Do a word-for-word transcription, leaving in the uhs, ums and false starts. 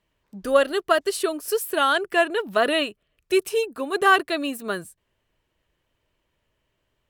دورنہٕ پتہٕ شوٚنگ سہ سرٛان کرنہٕ ورٲے تِتھۍ گُمہٕ دار قمیضہ منٛز۔